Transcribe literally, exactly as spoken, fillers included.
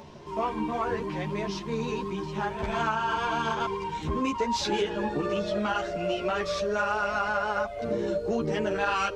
Vom Wolkenmeer schweb ich herab, mit den Schirm und ich mach niemals schlapp. Guten Rat